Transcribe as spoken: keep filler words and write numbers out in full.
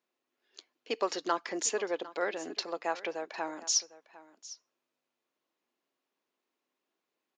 People did not consider it a burden to look after their parents.